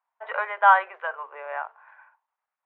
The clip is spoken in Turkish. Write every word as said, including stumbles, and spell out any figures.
Bence öyle daha güzel oluyor ya.